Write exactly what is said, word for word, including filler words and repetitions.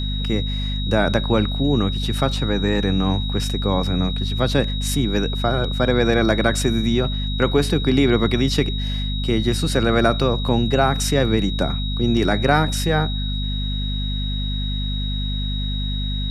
che da, da qualcuno che ci faccia vedere, no, queste cose, no, che ci faccia sì ved- fa- fare vedere la grazia di Dio, però questo equilibrio, perché dice che, che Gesù si è rivelato con grazia e verità, quindi la grazia